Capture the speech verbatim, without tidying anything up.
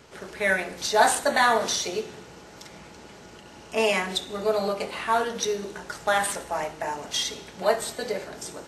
preparing just the balance sheet, and we're going to look at how to do a classified balance sheet. What's the difference with